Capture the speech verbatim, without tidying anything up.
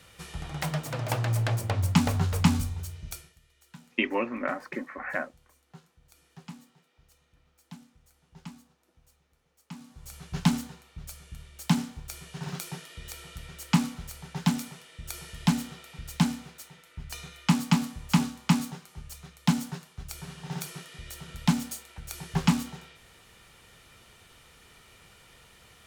He wasn't asking for help.